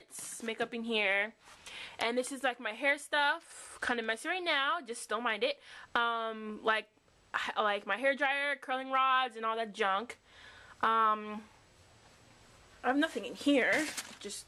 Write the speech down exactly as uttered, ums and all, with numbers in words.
It's makeup in here. And this is like my hair stuff. Kind of messy right now, just don't mind it. Um, like, like my hair dryer, curling rods, and all that junk. Um, I have nothing in here. Just